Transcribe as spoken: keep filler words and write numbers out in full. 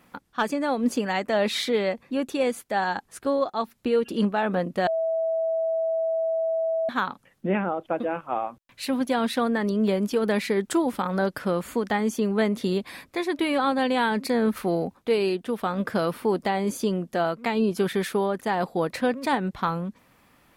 好，现在我们请来的是 U T S 的 School of Built Environment 的。好，你好，大家好。师傅教授呢，您研究的是住房的可负担性问题，但是对于澳大利亚政府对住房可负担性的干预，就是说在火车站旁